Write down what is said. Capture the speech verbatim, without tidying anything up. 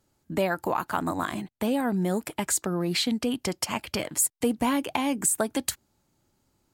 Their guac on the line. They are milk expiration date detectives. They bag eggs like the... Tw-